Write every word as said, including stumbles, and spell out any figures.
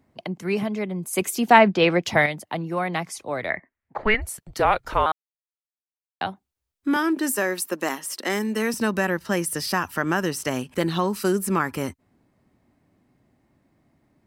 and three hundred sixty-five day returns on your next order. Quince dot com. Mom deserves the best, and there's no better place to shop for Mother's Day than Whole Foods Market.